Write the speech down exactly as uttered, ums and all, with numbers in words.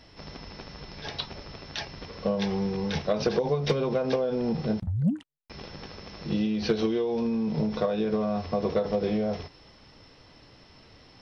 Um, hace poco estuve tocando en, en y se subió un, un caballero a, a tocar batería